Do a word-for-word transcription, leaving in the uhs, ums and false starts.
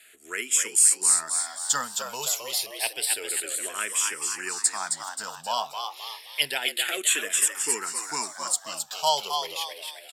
racial slur during the most recent episode of his live show, Real Time with Bill Maher, and I couch it as, quote-unquote, what's being called a racial